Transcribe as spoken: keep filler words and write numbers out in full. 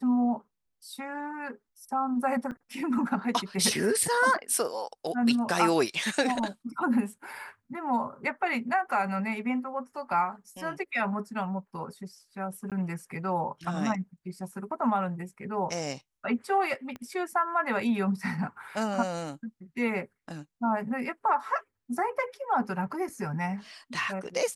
私も週さん在宅勤務が入っあ、てて、週 さん？ そう、お、一あの、あ、回多い。そう、そうなんです。でも、やっぱりなんかあのね、イベントごととか、必要なうん。時はもちろんもっと出社するんですけど、あの、はい。毎日出社することもあるんですけど、ええ。一応や、週さんまではいいよみたいなう感んうんじで、うん。うん。はい。で、やっぱ、は、在宅勤務だと楽ですよね。在楽で